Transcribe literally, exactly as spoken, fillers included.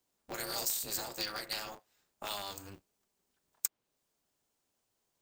whatever else is out there right now. Um,